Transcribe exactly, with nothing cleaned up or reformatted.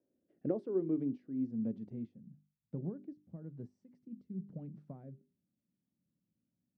and also removing trees and vegetation. The work is part of the sixty-two point five